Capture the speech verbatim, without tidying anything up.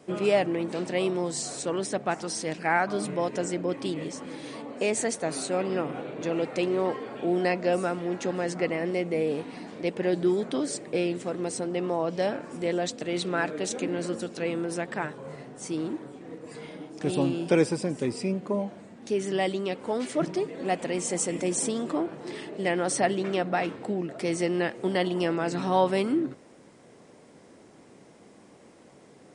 Invierno, então traímos só os sapatos cerrados, botas e botines. Essa estação não, eu tenho uma gama muito mais grande de, de produtos e informação de moda das três marcas que nós traemos acá, sim. Que são trescientos y sesenta y cinco. Que é a linha Comfort, a trezentos y sesenta y cinco, a nossa linha By Cool, que é uma linha mais jovem.